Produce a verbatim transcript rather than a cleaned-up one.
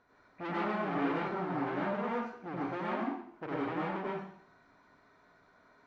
Tienen numerosos milagros y son frecuentes.